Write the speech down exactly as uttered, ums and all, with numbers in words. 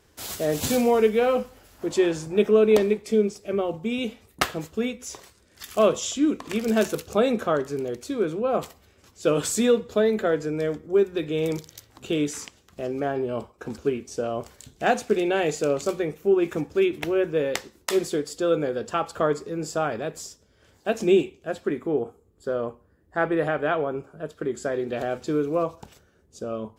And two more to go, which is Nickelodeon Nicktoons M L B complete. Oh shoot, it even has the playing cards in there too as well. So sealed playing cards in there with the game case and manual complete. So that's pretty nice. So something fully complete with the insert still in there, the Topps cards inside. That's that's neat. That's pretty cool. So happy to have that one. That's pretty exciting to have too as well. So